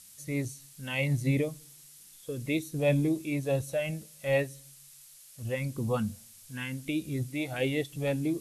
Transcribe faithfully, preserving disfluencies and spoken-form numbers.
is nine zero. So this value is assigned as rank one. ninety is the highest value